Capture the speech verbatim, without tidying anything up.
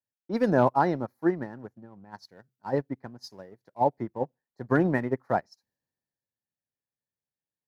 Even though I am a free man with no master, I have become a slave to all people to bring many to Christ.